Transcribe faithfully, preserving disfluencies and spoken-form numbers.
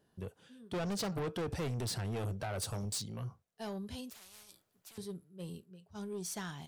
的，嗯、对啊，那这样不会对配音的产业有很大的冲击吗？呃，我们配音产业就是每每况日下、欸，